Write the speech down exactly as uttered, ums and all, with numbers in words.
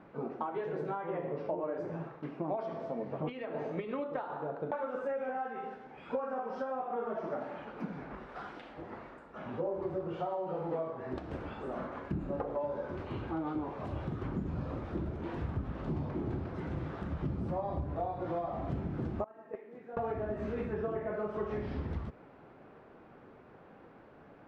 A vježbe snage obavezno. Može? Idemo, minuta. Kako za sebe radi? Ko zabušava, prozvaću ga. Dobro zabušavam da budu ovako. Ajmo, ajmo. Sam, tako, dva. Pazite klizavo i da ne slizeš dole kad doskočiš.